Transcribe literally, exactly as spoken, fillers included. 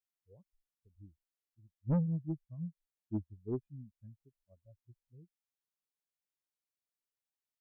What? Said he. Is it you, my dear son, whose devotion and friendship are thus displayed?